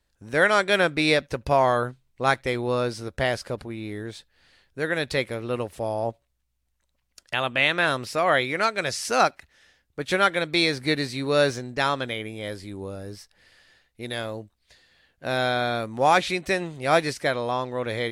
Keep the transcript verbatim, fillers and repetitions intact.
they're not going to be up to par like they was the past couple years. They're going to take a little fall. Alabama, I'm sorry, you're not going to suck, but you're not going to be as good as you was and dominating as you was. You know, um, Washington, y'all just got a long road ahead.